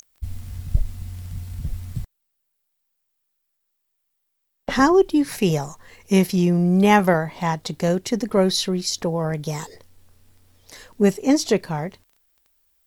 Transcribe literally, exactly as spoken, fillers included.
How would you feel if you never had to go to the grocery store again? With Instacart,